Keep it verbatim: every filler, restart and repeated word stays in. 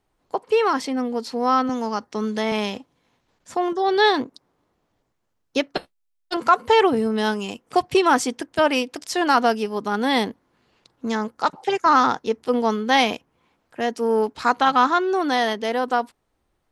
커피 마시는 거 좋아하는 것 같던데, 송도는 예쁜 카페로 유명해. 커피 맛이 특별히 특출나다기보다는 그냥 카페가 예쁜 건데, 그래도 바다가 한눈에 내려다